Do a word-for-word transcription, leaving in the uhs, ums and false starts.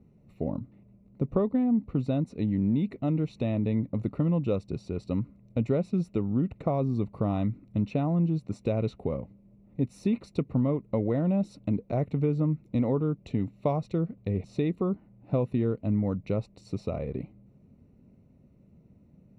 form. The program presents a unique understanding of the criminal justice system, addresses the root causes of crime, and challenges the status quo. It seeks to promote awareness and activism in order to foster a safer, healthier, and more just society.